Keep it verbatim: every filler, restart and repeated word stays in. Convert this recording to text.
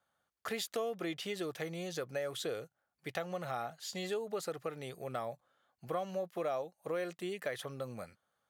ख्रीष्ट ब्रैथि जौथाइनि जोबनायावसो बिथांमोनहा स्निजौ बोसोरफोरनि उनाव ब्रह्मपुरआव रयेल्टी गायसनदोंमोन।